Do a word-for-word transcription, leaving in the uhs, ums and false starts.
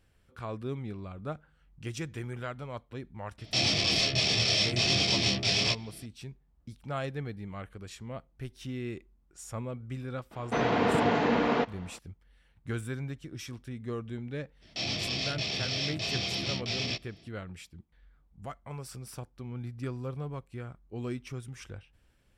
Kaldığım yıllarda gece demirlerden atlayıp markete alması için ikna edemediğim arkadaşıma peki sana bir lira fazla versin demiştim. Gözlerindeki ışıltıyı gördüğümde içinden kendime hiç yakıştıramadığım bir tepki vermiştim. Vay anasını sattığımın Lidyalılarına bak ya, olayı çözmüşler.